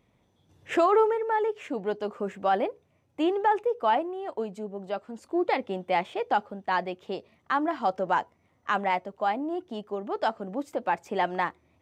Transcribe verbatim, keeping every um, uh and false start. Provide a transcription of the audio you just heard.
শোরুমের মালিক সুব্রত ঘোষ বলেন, তিন বালতি কয়েন নিয়ে ওই যুবক যখন স্কুটার কিনতে আসে তখন তা দেখে আমরা হতবাক। আমরা এত কয়েন নিয়ে কি করব তখন বুঝতে পারছিলাম না।